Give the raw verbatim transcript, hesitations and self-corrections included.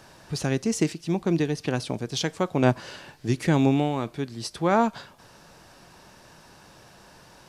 peut s'arrêter, c'est effectivement comme des respirations. En fait, à chaque fois qu'on a vécu un moment un peu de l'histoire,